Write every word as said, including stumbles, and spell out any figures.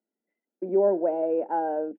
your way of